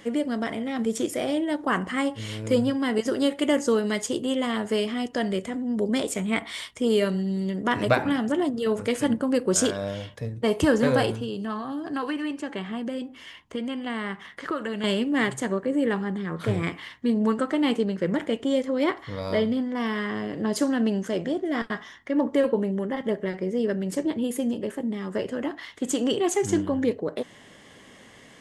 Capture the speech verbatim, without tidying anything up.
cái việc mà bạn ấy làm thì chị sẽ là quản thay. Thế Ừ. nhưng mà ví dụ như cái đợt rồi mà chị đi là về hai tuần để thăm bố mẹ chẳng hạn, thì ừm, bạn ấy cũng Bạn làm rất là nhiều cái phần công việc của chị. à, thế Đấy, kiểu tức như vậy là thì nó nó win-win cho cả hai bên. Thế nên là cái cuộc đời này ấy mà chẳng có cái gì là hoàn hảo cả. Mình muốn có cái này thì mình phải mất cái kia thôi á. Đấy vâng. nên là nói chung là mình phải biết là cái mục tiêu của mình muốn đạt được là cái gì, và mình chấp nhận hy sinh những cái phần nào vậy thôi đó. Thì chị nghĩ là chắc Ừ. trên công việc của em